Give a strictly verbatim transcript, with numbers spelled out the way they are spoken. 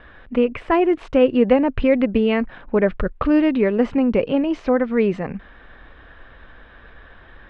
The excited state you then appeared to be in would have precluded your listening to any sort of reason.